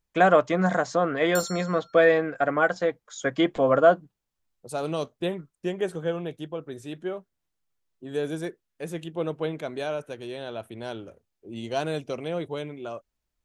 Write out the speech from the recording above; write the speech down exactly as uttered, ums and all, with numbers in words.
Claro, tienes razón. Ellos mismos pueden armarse su equipo, ¿verdad? O sea, no, tienen, tienen que escoger un equipo al principio y desde ese, ese equipo no pueden cambiar hasta que lleguen a la final y ganen el torneo y jueguen la,